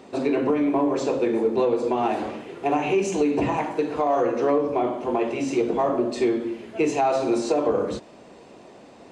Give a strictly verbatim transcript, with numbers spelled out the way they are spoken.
I was going to bring him over something that would blow his mind. And I hastily packed the car and drove my, from my D C apartment to his house in the suburbs.